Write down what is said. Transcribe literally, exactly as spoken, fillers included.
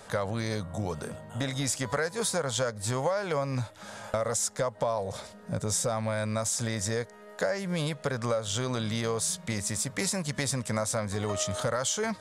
сороковые годы. Бельгийский продюсер Жак Дюваль, он раскопал это самое наследие Кайми и предложил Лио спеть эти песенки. Песенки на самом деле очень хороши.